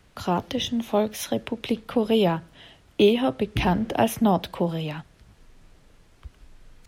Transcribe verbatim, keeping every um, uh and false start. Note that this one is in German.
Demokratischen Volksrepublik Korea, eher bekannt als Nordkorea.